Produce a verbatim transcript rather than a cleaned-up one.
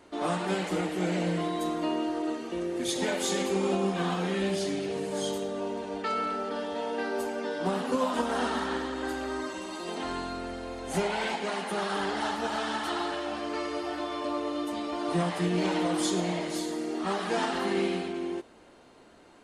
Τη σκέψη του να ρίσεις, μα ακόμα δεν κατάλαβα γιατί έγραψες αγάπη.